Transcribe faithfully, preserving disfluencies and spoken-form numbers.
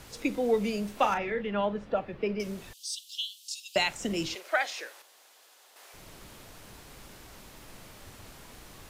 People were being fired and all this stuff if they didn't succumb to the vaccination pressure.